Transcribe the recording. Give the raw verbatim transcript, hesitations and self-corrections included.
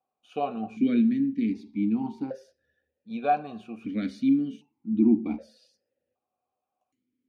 Son usualmente espinosas y dan en sus racimos drupas.